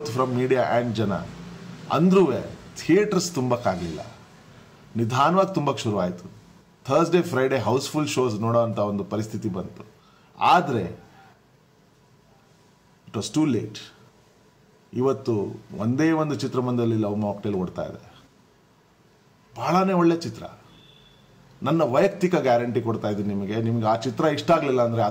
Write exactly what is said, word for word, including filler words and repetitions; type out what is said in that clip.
From media and ಜನ ಅಂದ್ರೂ theatres ತುಂಬಕ್ಕಾಗಲಿಲ್ಲ. ನಿಧಾನವಾಗಿ ತುಂಬಕ್ಕೆ ಶುರುವಾಯಿತು. ಥರ್ಸ್ಡೇ ಫ್ರೈಡೇ ಹೌಸ್ಫುಲ್ ಶೋಸ್ ನೋಡೋವಂಥ ಒಂದು ಪರಿಸ್ಥಿತಿ ಬಂತು. ಆದರೆ ಇಟ್ ವಾಸ್ ಟೂ ಲೇಟ್. ಇವತ್ತು ಒಂದೇ ಒಂದು ಚಿತ್ರಮಂದಿರದಲ್ಲಿ ಲವ್ ಮಾಕ್ಟೇಲ್ ಓಡ್ತಾ ಇದೆ. ಬಹಳನೇ ಒಳ್ಳೆ ಚಿತ್ರ. ನನ್ನ ವೈಯಕ್ತಿಕ ಗ್ಯಾರಂಟಿ ಕೊಡ್ತಾ ಇದ್ದೀನಿ ನಿಮಗೆ. ನಿಮಗೆ ಆ ಚಿತ್ರ ಇಷ್ಟ ಆಗಲಿಲ್ಲ ಅಂದರೆ